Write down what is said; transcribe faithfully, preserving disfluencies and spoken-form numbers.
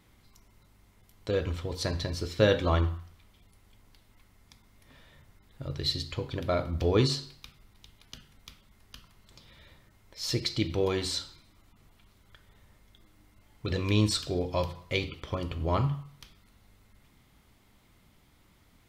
third and fourth sentence, the third line. Oh, this is talking about boys. sixty boys with a mean score of eight point one.